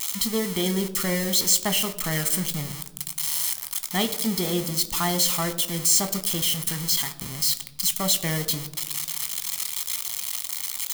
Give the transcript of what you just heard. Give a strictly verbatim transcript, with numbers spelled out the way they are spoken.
into their daily prayers a special prayer for him. Night and day these pious hearts made supplication for his happiness, his prosperity.